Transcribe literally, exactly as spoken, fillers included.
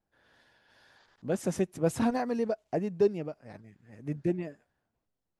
بس يا ستي، بس هنعمل ايه بقى؟ ادي الدنيا بقى، يعني دي الدنيا.